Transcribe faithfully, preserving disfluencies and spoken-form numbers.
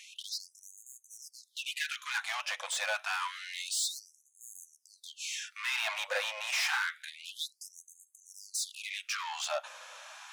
Quella che oggi è considerata Meriam Ibrahim Ishaq, religiosa,